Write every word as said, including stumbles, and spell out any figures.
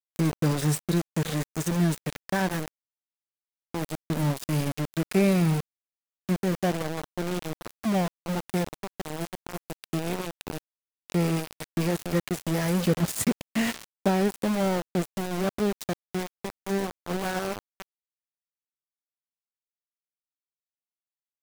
que los extraterrestres se me acercaran. Entonces, no sé, yo creo que intentaría hablar con ellos como, como que que, que diga que sí hay, yo no sé, sabes, como que si voy a aprovechar que estoy de otro lado.